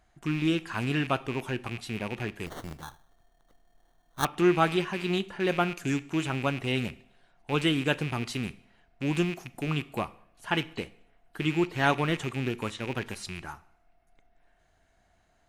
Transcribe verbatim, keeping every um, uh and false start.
분리의 강의를 받도록 할 방침이라고 발표했습니다. 압둘 바기 하기미 탈레반 교육부 장관 대행은 어제 이 같은 방침이 모든 국공립과 사립대 그리고 대학원에 적용될 것이라고 밝혔습니다.